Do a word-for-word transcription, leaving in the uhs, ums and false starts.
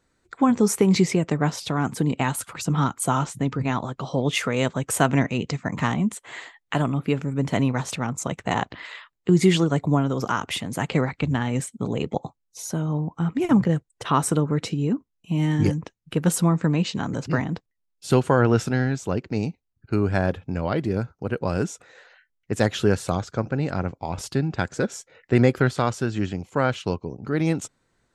One of those things you see at the restaurants when you ask for some hot sauce and they bring out like a whole tray of like seven or eight different kinds. I don't know if you've ever been to any restaurants like that. It was usually like one of those options. I can recognize the label. So um, yeah, I'm going to toss it over to you and yeah. give us some more information on this yeah. brand. So for our listeners like me who had no idea what it was, it's actually a sauce company out of Austin, Texas. They make their sauces using fresh local ingredients.